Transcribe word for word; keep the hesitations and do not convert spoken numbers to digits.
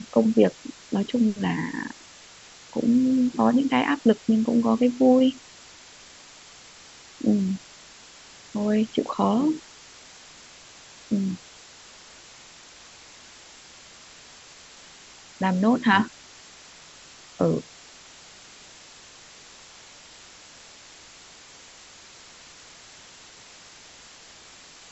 công việc nói chung là cũng có những cái áp lực nhưng cũng có cái vui. Ừ. Thôi chịu khó. Ừ. Làm nốt hả? Ừ.